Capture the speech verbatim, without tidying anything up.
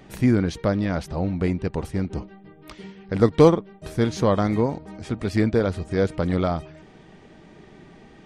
crecido en España hasta un veinte por ciento. El doctor Celso Arango es el presidente de la Sociedad Española